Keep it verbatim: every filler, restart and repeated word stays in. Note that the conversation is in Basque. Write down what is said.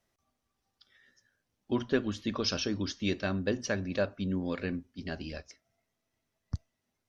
Urte guztiko sasoi guztietan beltzak dira pinu horren pinadiak.